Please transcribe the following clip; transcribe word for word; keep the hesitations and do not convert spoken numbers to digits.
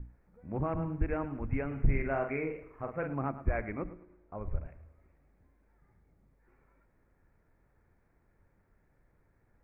मुहांदिराम मुदियांसेलागे हसन महत्यागिनुत अवसर आहे.